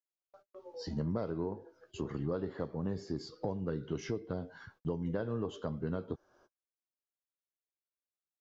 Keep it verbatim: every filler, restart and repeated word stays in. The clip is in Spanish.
Sin embargo, sus rivales japoneses Honda y Toyota dominaron los campeonatos.